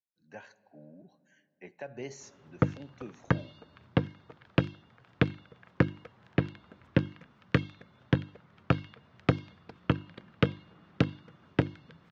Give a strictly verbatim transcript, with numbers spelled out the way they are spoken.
d'Harcourt est abbesse de Fontevraud.